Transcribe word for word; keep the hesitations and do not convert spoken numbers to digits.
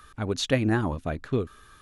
I would stay now if I could.